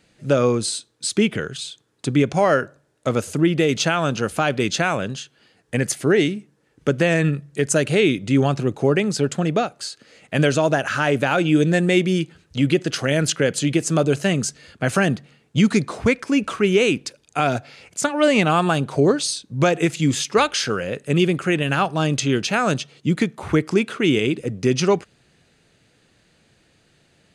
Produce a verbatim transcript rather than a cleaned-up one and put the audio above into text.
those speakers to be a part of a three-day challenge or a five-day challenge, and it's free. But then it's like, hey, do you want the recordings? They're twenty bucks. And there's all that high value. And then maybe you get the transcripts or you get some other things. My friend, you could quickly create, uh, it's not really an online course, but if you structure it and even create an outline to your challenge, you could quickly create a digital